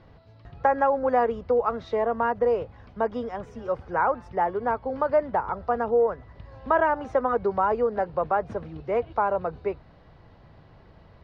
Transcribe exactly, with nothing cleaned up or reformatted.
Tanaw mula rito ang Sierra Madre, maging ang Sea of Clouds lalo na kung maganda ang panahon. Marami sa mga dumayo nagbabad sa view deck para mag-pick